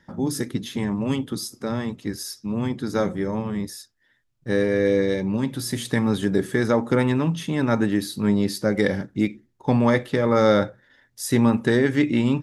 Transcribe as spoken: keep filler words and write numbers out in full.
A Rússia que tinha muitos tanques, muitos aviões, eh, muitos sistemas de defesa, a Ucrânia não tinha nada disso no início da guerra. E como é que ela se manteve e